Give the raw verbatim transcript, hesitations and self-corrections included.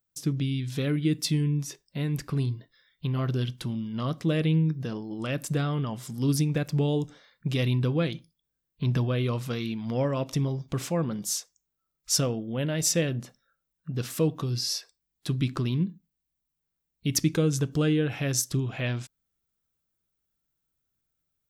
to be very attuned and clean in order to not letting the letdown of losing that ball get in the way, in the way of a more optimal performance. So when I said the focus to be clean, it's because the player has to have